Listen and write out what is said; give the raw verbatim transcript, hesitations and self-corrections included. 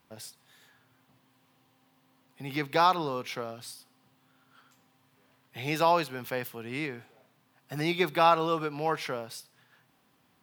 And you give God a little trust. And he's always been faithful to you. And then you give God a little bit more trust.